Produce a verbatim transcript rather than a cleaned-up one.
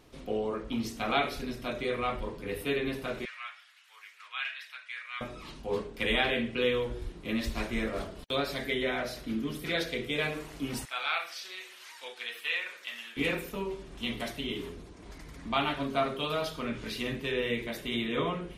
por instalarse en esta tierra, por crecer en esta tierra, por innovar en esta tierra, por crear empleo en esta tierra. Todas aquellas industrias que quieran instalarse o crecer en el Bierzo y en Castilla y León. Van a contar todas con el presidente de Castilla y León